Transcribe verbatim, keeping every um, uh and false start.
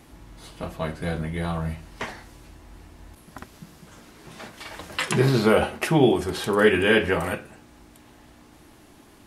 stuff like that in the gallery. This is a tool with a serrated edge on it.